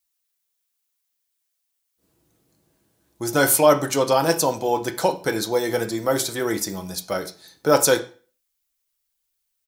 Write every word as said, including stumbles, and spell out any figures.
With no flybridge or dinette on board, the cockpit is where you're going to do most of your eating on this boat, but that's okay.